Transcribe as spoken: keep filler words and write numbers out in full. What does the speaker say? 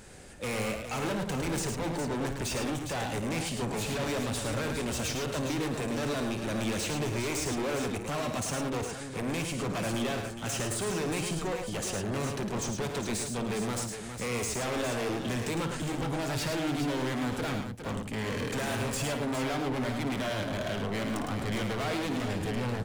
Eh, hablamos también hace poco con un especialista en México, con Claudia Masferrer, que nos ayudó también a entender la, la migración desde ese lugar de lo que estaba pasando en México para mirar hacia el sur de México y hacia el norte, por supuesto, que es donde más eh, se habla del, del tema. Y un poco más allá del último gobierno de Trump, porque claro, decía cuando hablamos, bueno, aquí mira al gobierno anterior de Biden y al anterior de